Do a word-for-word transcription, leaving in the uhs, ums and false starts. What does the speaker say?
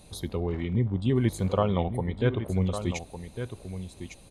світової війни будівлі Центрального комітету комуністичного комітету комуністичного